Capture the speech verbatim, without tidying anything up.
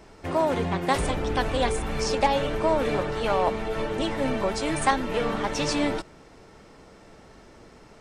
コール高崎拓也次第コールを起用にふんごじゅうさんびょうはちじゅうきゅう